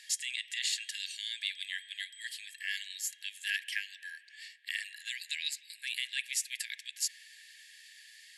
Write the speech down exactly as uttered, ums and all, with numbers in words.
interesting addition to the hobby when you're when you're working with animals of that caliber, and they're they're also like, like we we talked about this.